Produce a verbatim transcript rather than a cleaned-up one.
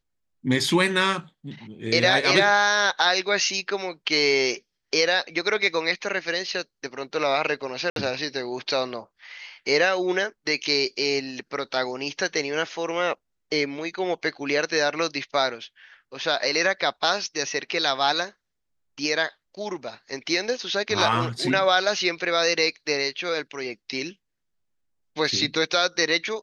Me suena, eh, a, Era, a ver, era algo así como que era, yo creo que con esta referencia de pronto la vas a reconocer, o sea, si te gusta o no. Era una de que el protagonista tenía una forma eh, muy como peculiar de dar los disparos. O sea, él era capaz de hacer que la bala diera curva, ¿entiendes? Tú sabes que la- un- ah, una sí, bala siempre va direct, derecho del proyectil. Pues si sí, tú estás derecho,